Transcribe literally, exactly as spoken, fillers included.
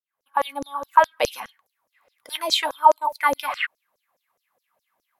آینه ما حال بگم. دانشجوها گفتن که